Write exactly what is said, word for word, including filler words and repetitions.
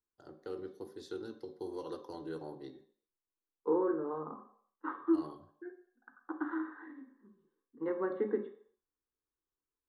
Un permis professionnel pour pouvoir la conduire en ville. Oh là! Ah, Les voitures que tu